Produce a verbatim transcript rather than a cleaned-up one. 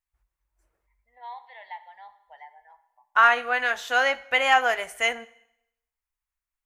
No, pero la conozco, la conozco. Ay, bueno, yo de preadolescente